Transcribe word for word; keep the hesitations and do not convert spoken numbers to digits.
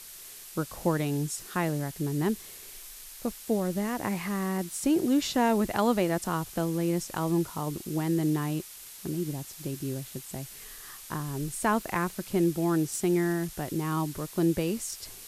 recordings. Highly recommend them. Before that, I had Saint Lucia with Elevate. That's off the latest album called When the Night, or maybe that's a debut, I should say. Um, South African-born singer, but now Brooklyn-based.